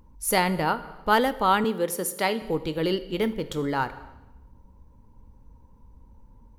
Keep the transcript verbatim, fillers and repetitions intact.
Santa பல பாணி versus style போட்டிகளில் இடம்பெற்றுள்ளார்.